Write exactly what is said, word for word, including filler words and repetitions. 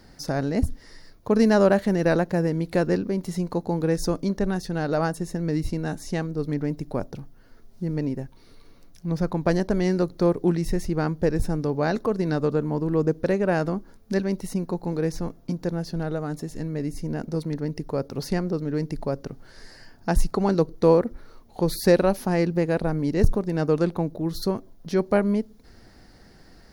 González, coordinadora general académica del veinticinco Congreso Internacional Avances en Medicina SIAM dos mil veinticuatro. Bienvenida. Nos acompaña también el doctor Ulises Iván Pérez Sandoval, coordinador del módulo de pregrado del veinticinco Congreso Internacional Avances en Medicina dos mil veinticuatro, SIAM dos mil veinticuatro, así como el doctor José Rafael Vega Ramírez, coordinador del concurso Yo Permit